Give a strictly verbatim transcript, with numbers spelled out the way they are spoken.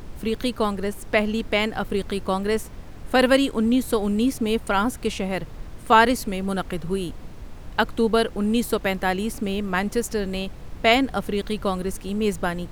अफ्रीकी कांग्रेस पहली पैन अफ्रीकी कांग्रेस फरवरी उन्नीस सौ उन्नीस में फ्रांस के शहर फारिस में मुनक़िद हुई। अक्टूबर उन्नीस सौ पैंतालीस में मैनचेस्टर ने पैन अफ्रीकी कांग्रेस की मेज़बानी